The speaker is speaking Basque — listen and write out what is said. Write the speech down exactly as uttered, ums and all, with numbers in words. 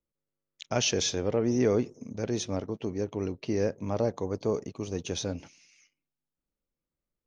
Access hedabideoi berriz margotu beharko leukie marrak hobeto ikus daitezen.